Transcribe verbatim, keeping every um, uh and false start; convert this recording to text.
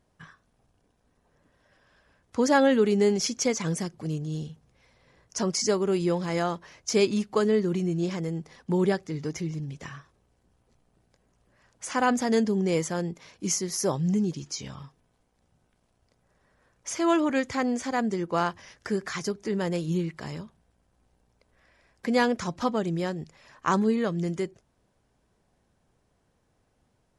보상을 노리는 시체 장사꾼이니 정치적으로 이용하여 제 이권을 노리느니 하는 모략들도 들립니다. 사람 사는 동네에선 있을 수 없는 일이지요. 세월호를 탄 사람들과 그 가족들만의 일일까요? 그냥 덮어버리면 아무 일 없는 듯